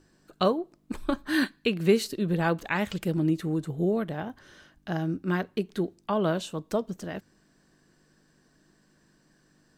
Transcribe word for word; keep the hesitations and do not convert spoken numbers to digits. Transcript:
Oh, ik wist überhaupt eigenlijk helemaal niet hoe het hoorde. Um, maar ik doe alles wat dat betreft